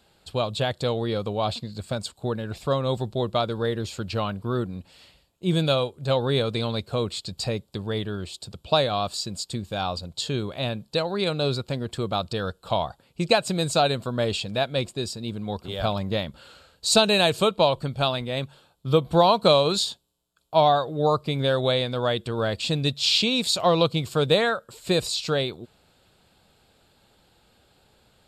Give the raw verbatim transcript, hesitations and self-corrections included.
As well, Jack Del Rio, the Washington defensive coordinator, thrown overboard by the Raiders for John Gruden, even though Del Rio, the only coach to take the Raiders to the playoffs since two thousand two. And Del Rio knows a thing or two about Derek Carr. He's got some inside information. That makes this an even more compelling yeah. game. Sunday Night Football, compelling game. The Broncos are working their way in the right direction. The Chiefs are looking for their fifth straight